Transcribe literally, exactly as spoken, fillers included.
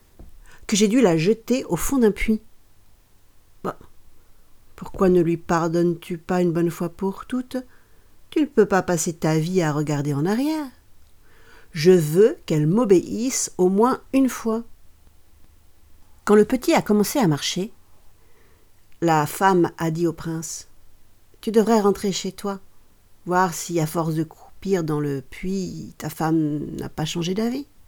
que j'ai dû la jeter au fond d'un puits. Bah, pourquoi ne lui pardonnes-tu pas une bonne fois pour toutes ? Tu ne peux pas passer ta vie à regarder en arrière. Je veux qu'elle m'obéisse au moins une fois. » Quand le petit a commencé à marcher, la femme a dit au prince : « Tu devrais rentrer chez toi, voir si à force de croupir dans le puits, ta femme n'a pas changé d'avis. »